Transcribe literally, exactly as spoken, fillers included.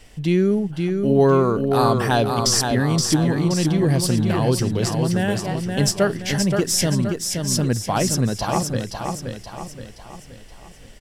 do, do or, or um, have um, experience doing what you want to do, or have some knowledge or wisdom on that, and start trying to get some some advice on the topic.